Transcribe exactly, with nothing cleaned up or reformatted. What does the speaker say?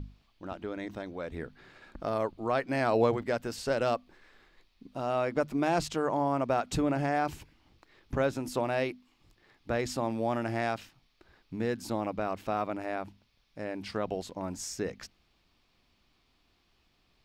We're not doing anything wet here. Uh, right now, well, we've got this set up. Uh, we've got the master on about two and a half, presence on eight, bass on one and a half, mids on about five and a half, and trebles on six.